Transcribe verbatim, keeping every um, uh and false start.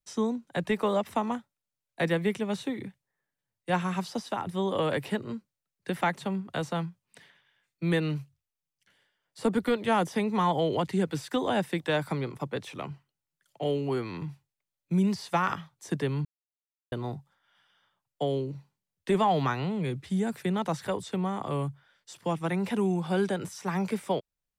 siden, at det er gået op for mig, at jeg virkelig var syg. Jeg har haft så svært ved at erkende det faktum, altså. Men så begyndte jeg at tænke meget over de her beskeder, jeg fik, da jeg kom hjem fra bachelor. Og øhm, mine svar til dem. Og det var jo mange piger og kvinder, der skrev til mig og spurgte, hvordan kan du holde den slanke form?